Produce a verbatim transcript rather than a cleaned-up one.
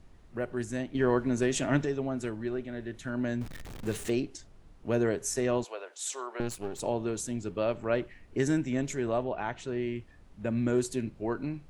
represent your organization? Aren't they the ones that are really going to determine the fate, whether it's sales, whether it's service, whether it's all those things above, right? Isn't the entry level actually the most important